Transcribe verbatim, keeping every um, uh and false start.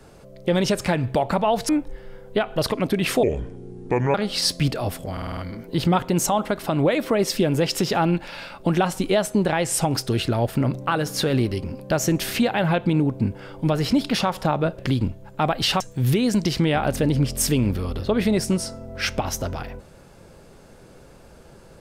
Ja, wenn ich jetzt keinen Bock habe aufzunehmen, ja, das kommt natürlich vor. Dann mache ich Speed aufräumen. Ich mache den Soundtrack von Wave Race vierundsechzig an und lasse die ersten drei Songs durchlaufen, um alles zu erledigen. Das sind viereinhalb Minuten. Und was ich nicht geschafft habe, liegen. Aber ich schaffe wesentlich mehr, als wenn ich mich zwingen würde. So habe ich wenigstens Spaß dabei.